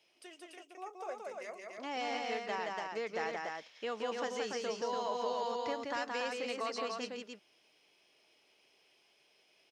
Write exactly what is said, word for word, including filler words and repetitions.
É verdade, verdade, verdade. Eu vou eu fazer vou isso, eu vou, vou tentar ver esse negócio aí de